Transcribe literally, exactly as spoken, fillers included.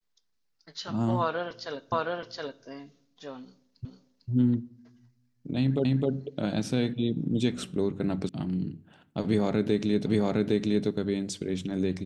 अच्छा, आपको हाँ। हॉरर अच्छा लगता है जॉन? हम्म। नहीं बट ऐसा है कि मुझे एक्सप्लोर करना पसंद। अभी हॉरर देख लिए तो कभी इंस्पिरेशनल देख